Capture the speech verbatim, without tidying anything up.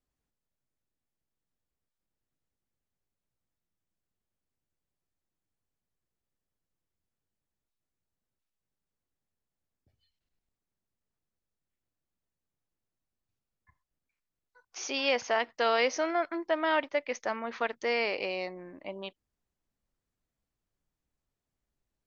Sí, exacto. Es un, un tema ahorita que está muy fuerte en, en mi